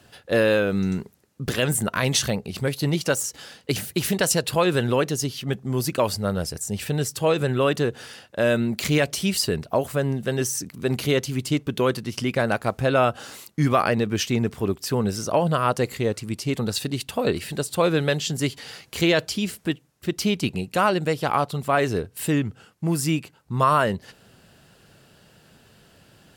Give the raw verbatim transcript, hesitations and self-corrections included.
ähm, bremsen, einschränken. Ich möchte nicht, dass, ich, ich finde das ja toll, wenn Leute sich mit Musik auseinandersetzen. Ich finde es toll, wenn Leute ähm, kreativ sind, auch wenn, wenn es, wenn Kreativität bedeutet, ich lege ein A Cappella über eine bestehende Produktion. Es ist auch eine Art der Kreativität und das finde ich toll. Ich finde das toll, wenn Menschen sich kreativ be- betätigen, egal in welcher Art und Weise. Film, Musik, Malen.